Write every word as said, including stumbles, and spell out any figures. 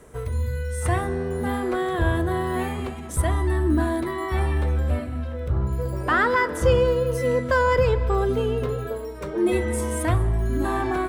Sana manai, sana manai, palaci tori poli, nic sana